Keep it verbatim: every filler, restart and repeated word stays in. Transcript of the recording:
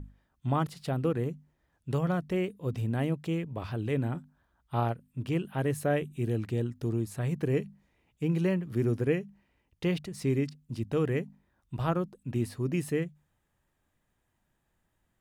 ᱢᱟᱨᱪ ᱪᱟᱸᱫᱳᱨᱮ ᱫᱚᱦᱲᱟᱛᱮ ᱚᱫᱷᱤᱱᱟᱭᱚᱠ ᱮ ᱵᱟᱦᱟᱞ ᱞᱮᱱᱟ ᱟᱨ ᱜᱮᱞᱟᱨᱮᱥᱟᱭ ᱤᱨᱟᱹᱞᱜᱮᱞ ᱛᱩᱨᱩᱭ ᱥᱟᱹᱦᱤᱛ ᱨᱮ ᱤᱝᱞᱮᱱᱰ ᱵᱤᱨᱩᱫᱽ ᱨᱮ ᱴᱮᱥᱴ ᱥᱤᱨᱤᱡ ᱡᱤᱛᱟᱹᱣ ᱨᱮ ᱵᱷᱟᱨᱚᱛ ᱫᱤᱥᱦᱩᱫᱤᱥ ᱮ